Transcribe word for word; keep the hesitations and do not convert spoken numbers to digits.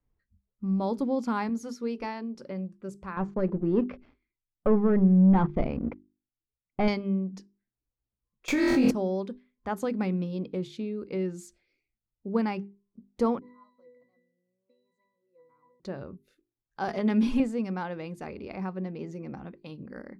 multiple times this weekend and this past like week over nothing. And truth be told, that's like my main issue is when I don't have like an amazing amount of uh, an amazing amount of anxiety, I have an amazing amount of anger.